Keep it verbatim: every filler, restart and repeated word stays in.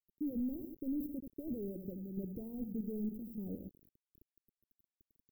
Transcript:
He had not finished the quarter of them when the dog began to howl.